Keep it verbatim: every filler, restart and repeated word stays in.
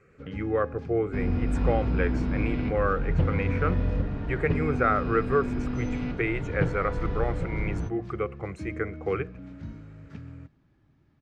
you are proposing it's complex and need more explanation, you can use a reverse squeeze page, as Russell Brunson in his book Dot Com Secret call it.